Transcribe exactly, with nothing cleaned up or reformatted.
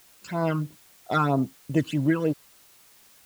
time, um, that you really